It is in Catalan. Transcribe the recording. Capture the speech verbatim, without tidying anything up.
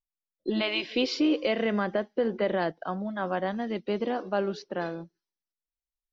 L'edifici és rematat pel terrat amb una barana de pedra balustrada.